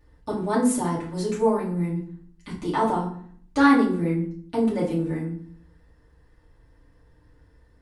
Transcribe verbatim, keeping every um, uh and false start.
On one side was a drawing room, at the other, dining room and living room.